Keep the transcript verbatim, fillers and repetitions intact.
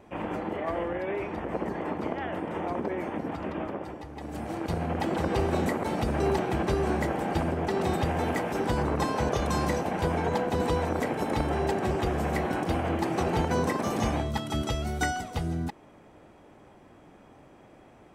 Oh, really? Yes. How big?